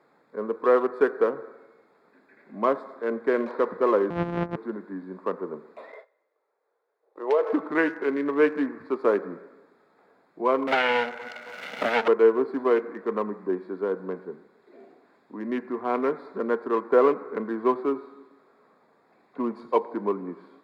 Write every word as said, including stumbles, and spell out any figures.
And the private sector must and can capitalize on opportunities in front of them. We want to create an innovative society, one with a diversified economic base, as I had mentioned. We need to harness the natural talent and resources to its optimal use.